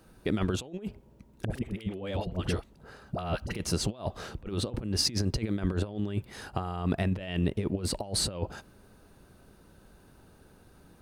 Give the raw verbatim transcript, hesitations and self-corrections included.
get members only. I think they gave away a whole bunch of uh, tickets as well, but it was open to season ticket members only. Um, and then it was also